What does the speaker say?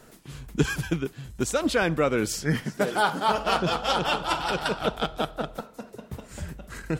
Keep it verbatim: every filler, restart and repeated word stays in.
the, the, the Sunshine Brothers.